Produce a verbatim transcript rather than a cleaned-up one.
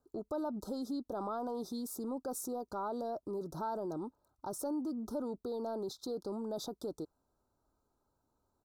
उपलब्धैः प्रमाणैः सिमुकस्य कालनिर्धारणम् असन्दिग्धरूपेण निश्चेतुं न शक्यते।